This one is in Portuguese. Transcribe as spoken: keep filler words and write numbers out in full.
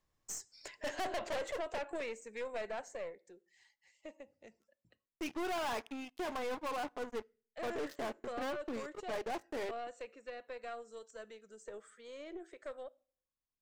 Pode contar com isso, viu? Vai dar certo. Segura lá, que, que amanhã eu vou lá fazer. Pode deixar, tô tranquilo, vai dar certo. Se você quiser pegar os outros amigos do seu filho, fica à vontade.